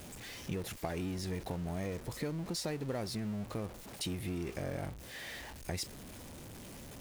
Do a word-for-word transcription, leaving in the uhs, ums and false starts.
em outro país, ver como é, porque eu nunca saí do Brasil, nunca tive é, a,